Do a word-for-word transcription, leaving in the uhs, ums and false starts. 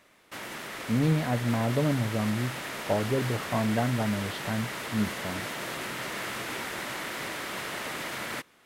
نیمی از مردم موزامبیک قادر به خواندن و نوشتن نیستند.